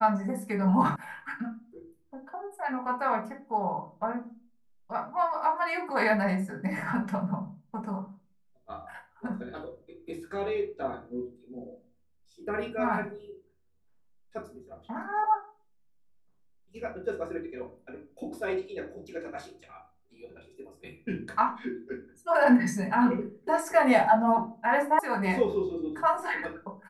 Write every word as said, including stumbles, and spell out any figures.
感じですけども。関西の方は結構、あれ、あ、まあ、あんまりよくは言わないですよね、関東のことを。あ、なんですかね。あと、エスカレーターに乗るときも、左側はい。に立つんですよ。ああ、右が、ちょっと忘れたけど、あの国際的にはこっちが正しいんじゃっていう話をしてますね。あ、そうなんですね。あ、確かに、あの、あれですよね。そうそうそうそうそう。関西、あ